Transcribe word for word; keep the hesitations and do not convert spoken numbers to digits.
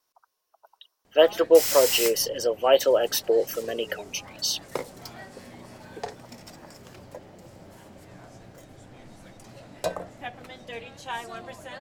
Vegetable produce is a vital export for many countries. Peppermint dirty chai, one percent.